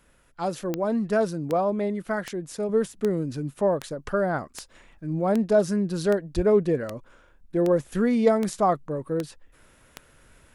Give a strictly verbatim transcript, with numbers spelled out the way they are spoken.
As for one dozen well-manufactured silver spoons and forks at per ounce, and one dozen dessert ditto-ditto, there were three young stockbrokers,